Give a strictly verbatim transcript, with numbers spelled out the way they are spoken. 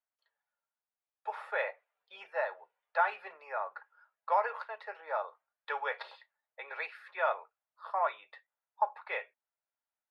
Bwffe, iddew, daufiniog, gorywch naturiol, dywyll, enghreifftiol, choed, hopcyn.